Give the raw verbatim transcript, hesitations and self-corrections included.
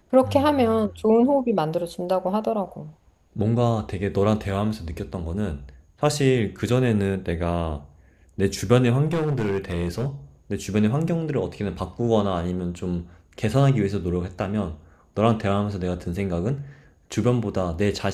그렇게 음, 하면 좋은 호흡이 만들어진다고 하더라고. 뭔가 되게 너랑 대화하면서 느꼈던 거는 사실 그전에는 내가 내 주변의 환경들을 대해서 내 주변의 환경들을 어떻게든 바꾸거나 아니면 좀 개선하기 위해서 노력했다면 너랑 대화하면서 내가 든 생각은 주변보다 내 자신